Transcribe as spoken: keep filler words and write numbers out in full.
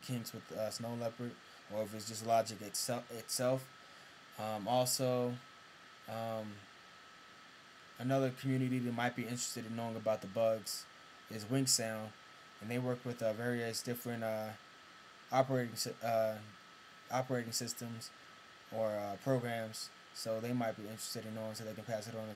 kinks with uh, Snow Leopard, or if it's just Logic itself. itself. Um, also, um, another community that might be interested in knowing about the bugs is Wink Sound, and they work with uh, various different uh, operating uh, operating systems or uh, programs. So they might be interested in knowing, so they can pass it on